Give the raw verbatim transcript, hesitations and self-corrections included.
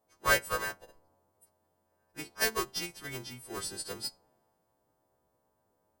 Right from Apple. The iBook G three and G four systems